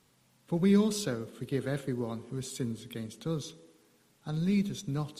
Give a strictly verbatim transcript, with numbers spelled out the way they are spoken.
For we also forgive everyone who has sinned against us, and lead us not